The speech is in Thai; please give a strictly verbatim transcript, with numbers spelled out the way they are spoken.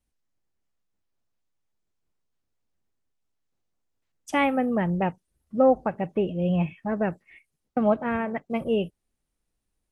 ใช่มันเหมือนแบบโลกปกติเลยไงว่าแบบสมมติอ่านางเอก